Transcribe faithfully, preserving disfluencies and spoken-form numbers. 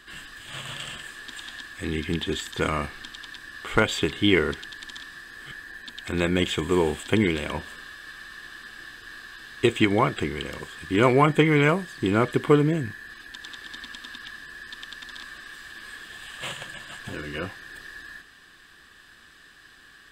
and you can just uh, press it here, and that makes a little fingernail. If you want fingernails. If you don't want fingernails, you don't have to put them in. There we go.